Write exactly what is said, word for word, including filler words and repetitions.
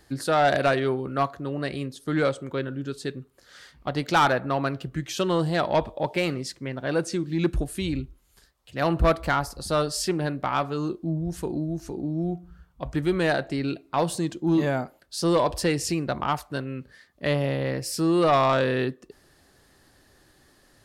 så er der jo nok nogle af ens følgere, som går ind og lytter til den. Og det er klart, at når man kan bygge sådan noget her op organisk med en relativt lille profil, kan lave en podcast, og så simpelthen bare ved uge for uge for uge, og blive ved med at dele afsnit ud, yeah. sidde og optage sent om aftenen, øh, sidde og... Øh,